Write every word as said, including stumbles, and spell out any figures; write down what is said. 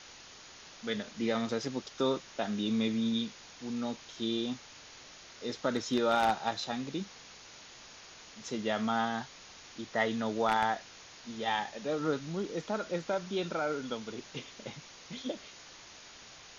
Bueno, digamos, hace poquito también me vi uno que es parecido a, a Shangri, se llama Itai no wa ya, es muy, está, está bien raro el nombre.